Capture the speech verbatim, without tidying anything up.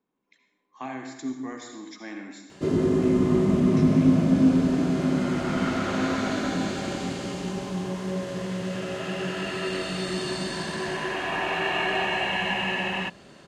Hires two personal trainers.